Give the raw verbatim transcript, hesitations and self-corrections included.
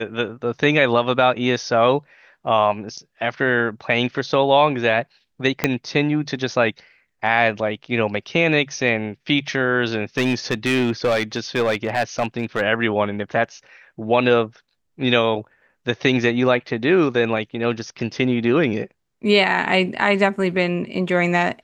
the the thing I love about E S O, um, is after playing for so long, is that they continue to just like add like you know mechanics and features and things to do. So I just feel like it has something for everyone, and if that's one of you know the things that you like to do, then like you know just continue doing it. Yeah, I I definitely been enjoying that.